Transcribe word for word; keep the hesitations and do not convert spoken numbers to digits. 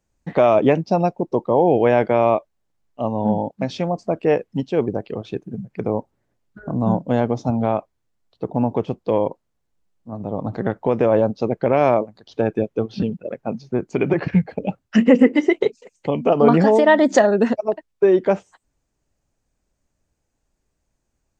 なんか、やんちゃな子とかを親が、あうん、の、ね週末だけ、日曜日だけ教えてるんだけど、あの、うん、親御さんが、ちょっとこの子ちょっと、なんだろう、なんか学校ではやんちゃだから、なんか鍛えてやってほしいみたいな感じで連れてくるから、本当あの、日任せら本れちゃう。からって生かす